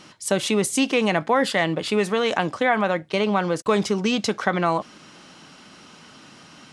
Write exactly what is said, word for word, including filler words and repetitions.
So she was seeking an abortion, but she was really unclear on whether getting one was going to lead to criminal